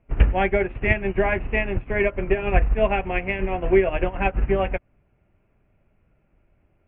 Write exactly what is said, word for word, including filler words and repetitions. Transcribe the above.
when I go to stand and drive, standing straight up and down, I still have my hand on the wheel. I don't have to feel like I'm